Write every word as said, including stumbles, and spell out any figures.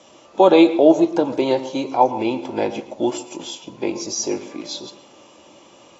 Porém, houve também aqui aumento, né, de custos de bens e serviços.